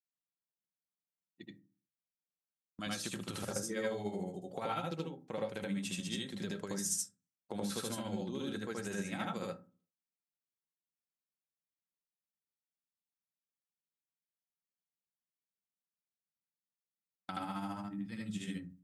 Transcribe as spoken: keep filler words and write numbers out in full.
Mas, tipo, tu fazia o, o quadro propriamente dito e depois, como se fosse uma moldura, e depois desenhava? Ah, entendi.